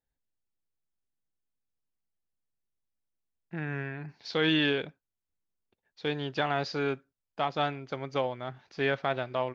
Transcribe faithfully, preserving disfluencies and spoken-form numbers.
嗯，所以所以你将来是打算怎么走呢？职业发展道路？